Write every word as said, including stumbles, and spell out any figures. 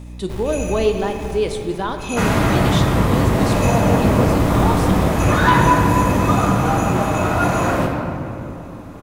To go away like this without having finished the business properly was impossible.